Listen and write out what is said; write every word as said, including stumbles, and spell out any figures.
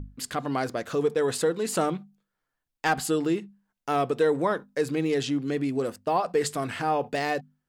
compromised by COVID. There were certainly some, absolutely, uh, but there weren't as many as you maybe would have thought based on how bad